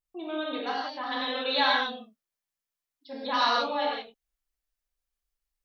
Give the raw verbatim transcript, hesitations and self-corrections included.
นี่มันหยุดราชการรู้หรือยังหยุดยาวด้วย